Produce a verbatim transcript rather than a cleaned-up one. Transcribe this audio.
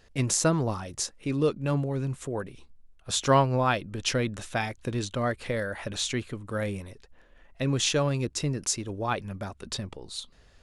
In some lights, he looked no more than forty. A strong light betrayed the fact that his dark hair had a streak of gray in it, and was showing a tendency to whiten about the temples.